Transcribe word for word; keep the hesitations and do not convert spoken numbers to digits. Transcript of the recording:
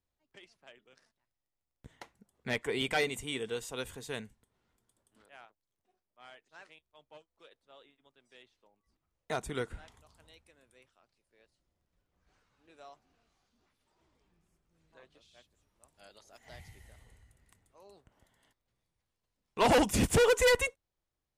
Wees veilig. Nee, je kan je niet healen, dus dat heeft geen zin. Ja, maar ze ging gewoon poken terwijl iemand in base stond. Ja, tuurlijk. Dan heb ik nog geen één keer mijn W geactiveerd. Nu wel. Deurtjes. Uh, dat is de attack speed, hè. Oh. LOL, die turret heeft die...